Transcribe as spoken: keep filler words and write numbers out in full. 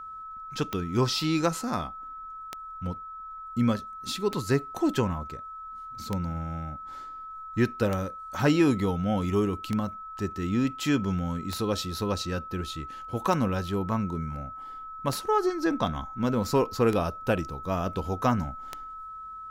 ちょっと吉井がさ、もう今仕事絶好調なわけ。その言ったら俳優業もいろいろ決まってて YouTube も忙しい忙しいやってるし、他のラジオ番組もまあそれは全然かな、まあでも そ, それがあったりとか、あと他の